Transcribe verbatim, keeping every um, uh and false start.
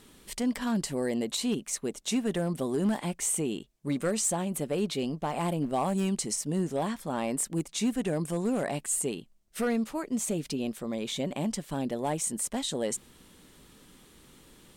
and contour in the cheeks with Juvederm Voluma X C. Reverse signs of aging by adding volume to smooth laugh lines with Juvederm Volure X C. For important safety information and to find a licensed specialist,